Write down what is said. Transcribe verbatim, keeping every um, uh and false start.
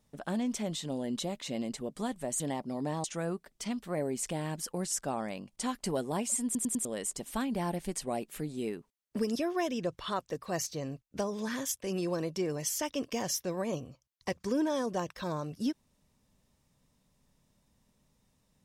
Unintentional injection into a blood vessel, abnormal stroke, temporary scabs, or scarring. Talk to a licensed specialist to find out if it's right for you. When you're ready to pop the question, the last thing you want to do is second-guess the ring. At Blue Nile dot com, you